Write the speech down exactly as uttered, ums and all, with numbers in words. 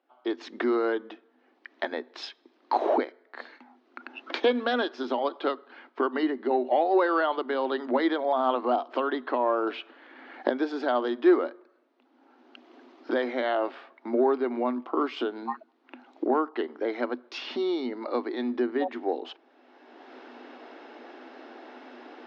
it's good, and it's quick. Ten minutes is all it took for me to go all the way around the building, wait in a line of about thirty cars, and this is how they do it. They have more than one person working. They have a team of individuals.